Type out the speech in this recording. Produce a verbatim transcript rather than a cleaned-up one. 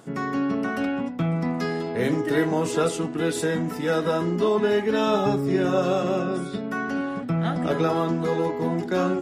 Entremos a su presencia dándole gracias, aclamándolo con canto.